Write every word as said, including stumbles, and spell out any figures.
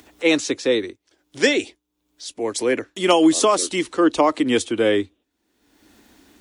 and six eighty. The sports leader. You know, we saw Steve Kerr talking yesterday